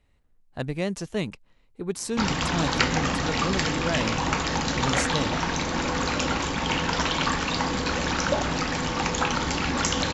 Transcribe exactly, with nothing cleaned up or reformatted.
I began to think it would soon be time for him to look William Gray, but instead